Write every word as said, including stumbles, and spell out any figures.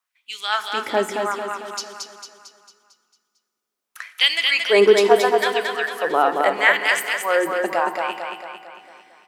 You love because you are loved. Then the Greek language has another word for love, and that is the word agape.